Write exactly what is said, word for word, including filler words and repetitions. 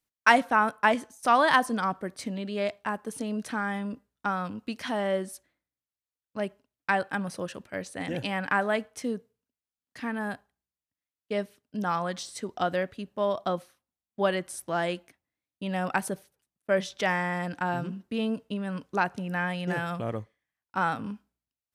I found I saw it as an opportunity at the same time, um, because like I, I'm a social person, yeah. and I like to kind of give knowledge to other people of what it's like, you know, as a first gen, um, mm-hmm. being even Latina, you yeah, know, claro. um,